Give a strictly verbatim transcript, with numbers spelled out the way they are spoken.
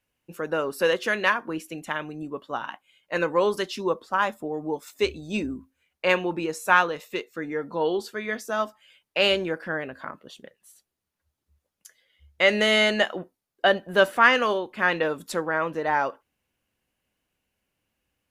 for those so that you're not wasting time when you apply. And the roles that you apply for will fit you and will be a solid fit for your goals for yourself and your current accomplishments. And then uh, the final kind of to round it out